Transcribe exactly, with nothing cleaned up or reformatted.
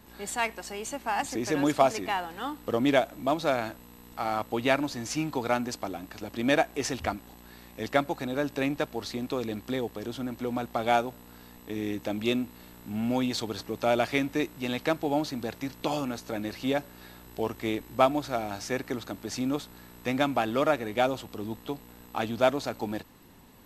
Exacto, se dice fácil, se dice pero muy es fácil, complicado, ¿no? Pero mira, vamos a, a apoyarnos en cinco grandes palancas. La primera es el campo. El campo genera el treinta por ciento del empleo, pero es un empleo mal pagado, eh, también muy sobreexplotada la gente, y en el campo vamos a invertir toda nuestra energía porque vamos a hacer que los campesinos tengan valor agregado a su producto, ayudarlos a comer.